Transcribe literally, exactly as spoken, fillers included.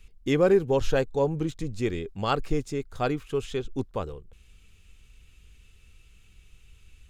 এবারের বর্ষায় কম বৃষ্টির জেরে মার খেয়েছে খরিফ শস্যের উৎপাদন